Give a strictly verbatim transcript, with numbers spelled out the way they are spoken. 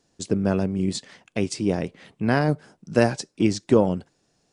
the Melo Muse eighty A. Now that is gone.